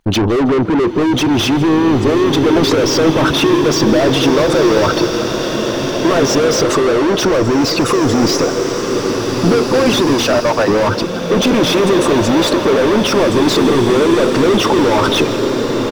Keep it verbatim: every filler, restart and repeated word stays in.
onde Reagan pilotou o dirigível em um voo de demonstração partindo da cidade de Nova York. Mas essa foi a última vez que foi vista. Depois de deixar Nova York, o dirigível foi visto pela última vez sobrevoando o Atlântico Norte.